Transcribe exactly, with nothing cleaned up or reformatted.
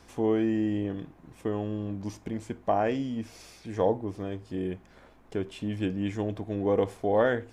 foi, foi um dos principais jogos, né, que, que eu tive ali junto com God of War.